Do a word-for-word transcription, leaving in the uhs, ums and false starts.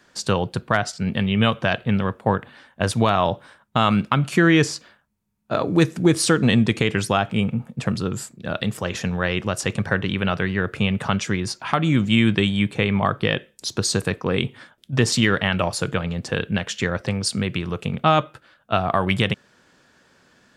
still depressed, and, and you note that in the report as well. Um, I'm curious, uh, with with certain indicators lacking in terms of uh, inflation rate, let's say compared to even other European countries, how do you view the U K market specifically this year and also going into next year? Are things maybe looking up? Uh, are we getting